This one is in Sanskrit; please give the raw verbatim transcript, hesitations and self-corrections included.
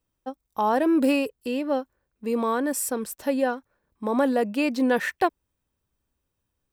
आरम्भे एव विमानसंस्थया मम लगेज् नष्टम्।